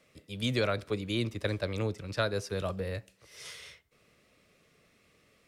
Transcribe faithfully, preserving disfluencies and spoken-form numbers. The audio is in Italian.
i video erano tipo di venti trenta minuti, non c'era adesso le robe.